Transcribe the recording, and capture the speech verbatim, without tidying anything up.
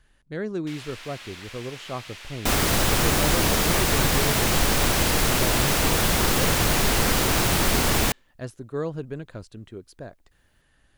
Mary Louise reflected with a little shock of pain that they never as the girl had been accustomed to expect.